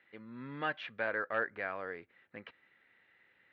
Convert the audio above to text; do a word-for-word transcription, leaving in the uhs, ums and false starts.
a much better art gallery than